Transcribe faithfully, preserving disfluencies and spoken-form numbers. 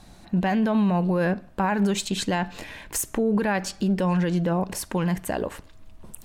będą mogły bardzo ściśle współgrać i dążyć do wspólnych celów.